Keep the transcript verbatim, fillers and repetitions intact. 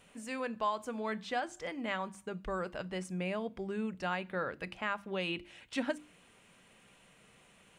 Zoo in Baltimore just announced the birth of this male blue duiker. The calf weighed just